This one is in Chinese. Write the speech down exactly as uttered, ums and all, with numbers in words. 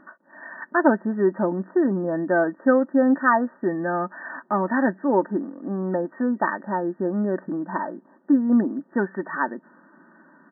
阿斗其实从去年的秋天开始呢，哦，他的作品，嗯，每次一打开一些音乐平台，第一名就是他的。